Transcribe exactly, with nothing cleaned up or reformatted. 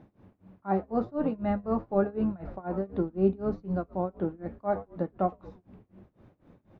I also remember following my father to Radio Singapore to record the talks